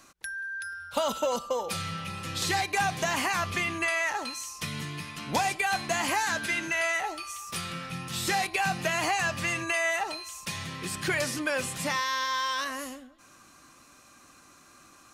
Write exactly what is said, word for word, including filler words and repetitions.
Ho, ho, ho. Shake up the happiness. Wake up the happiness. Shake up the happiness. It's Christmas time.